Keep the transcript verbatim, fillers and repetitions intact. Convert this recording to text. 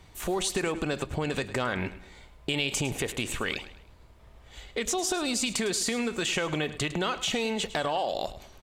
forced it open at the point of a gun in eighteen fifty-three. It's also easy to assume that the shogunate did not change at all